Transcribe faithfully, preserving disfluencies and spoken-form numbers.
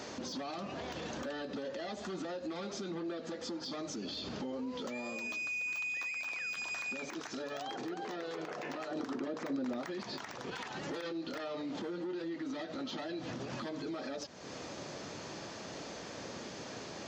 Und zwar äh, der erste seit neunzehnhundertsechsundzwanzig. Und ähm, das ist äh, auf jeden Fall mal eine bedeutsame Nachricht. Und ähm, vorhin wurde ja hier gesagt, anscheinend kommt immer erst